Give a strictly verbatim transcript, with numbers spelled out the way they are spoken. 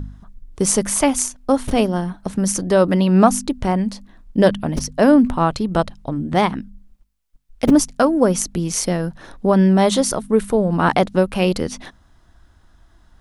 The success or failure of Mister Daubeny must depend not on his own party but on them. It must always be so when measures of reform are advocated